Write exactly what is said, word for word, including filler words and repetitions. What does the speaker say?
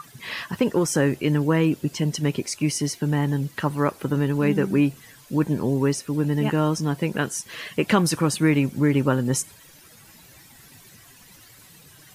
I think also, in a way, we tend to make excuses for men and cover up for them in a way mm. that we wouldn't always for women and yeah. girls. And I think that's, it comes across really, really well in this